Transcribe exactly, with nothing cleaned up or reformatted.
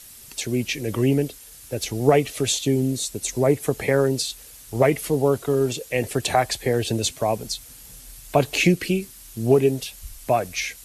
to reach an agreement that's right for students, that's right for parents, right for workers, and for taxpayers in this province. But C U P E wouldn't budge.